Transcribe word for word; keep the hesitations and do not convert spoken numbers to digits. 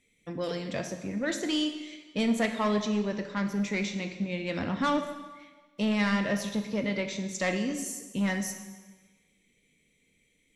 and William Jessup University in psychology with a concentration in community and mental health, and a certificate in addiction studies, and